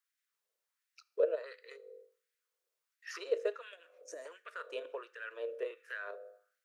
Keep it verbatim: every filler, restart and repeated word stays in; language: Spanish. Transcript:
Bueno, eh eh, sí, ese es como, o sea, es un pasatiempo literalmente, o sea